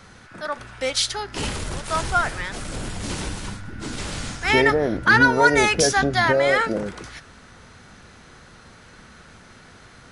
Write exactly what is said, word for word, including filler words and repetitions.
Little bitch Tookie. What the fuck, man? Man, Jaden, I don't want to accept that, man.